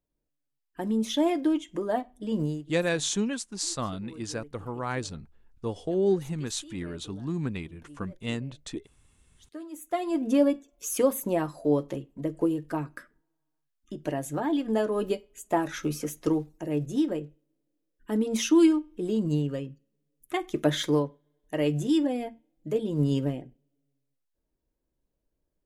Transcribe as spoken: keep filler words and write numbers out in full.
А меньшая дочь была ленивицей. Yet as soon as the sun is at the horizon, the whole hemisphere is illuminated from end to end. Что не станет делать все с неохотой, да кое-как. И прозвали в народе старшую сестру родивой, а меньшую ленивой. Так и пошло. Родивая да ленивая.